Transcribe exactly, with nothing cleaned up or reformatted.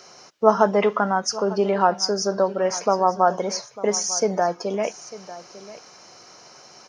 Благодарю канадскую делегацию за добрые слова в адрес Председателя.